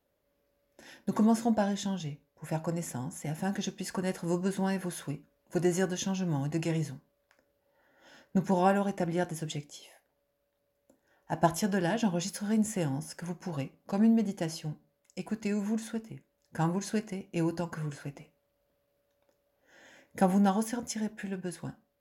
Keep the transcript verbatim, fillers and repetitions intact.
Nous commencerons par échanger, pour faire connaissance et afin que je puisse connaître vos besoins et vos souhaits, vos désirs de changement et de guérison. Nous pourrons alors établir des objectifs. À partir de là, j'enregistrerai une séance que vous pourrez, comme une méditation, écouter où vous le souhaitez, quand vous le souhaitez et autant que vous le souhaitez. Quand vous n'en ressentirez plus le besoin,